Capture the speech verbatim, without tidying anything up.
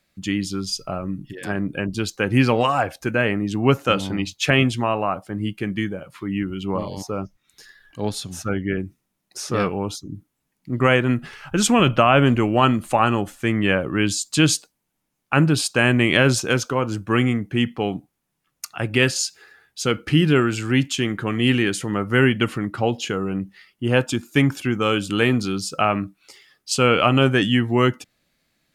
Jesus, um, yeah. and, and just that he's alive today and he's with us mm. and he's changed my life, and he can do that for you as well. Mm. So awesome. So good. So yeah. awesome. Great. And I just want to dive into one final thing here, is just understanding as, as God is bringing people, I guess. So Peter is reaching Cornelius from a very different culture, and he had to think through those lenses. Um, so I know that you've worked